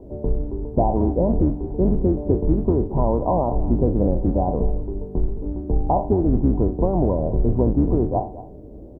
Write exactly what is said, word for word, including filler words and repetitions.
Battery empty indicates that beeper is powered off because of an empty battery. Updating beeper firmware is when beeper is active.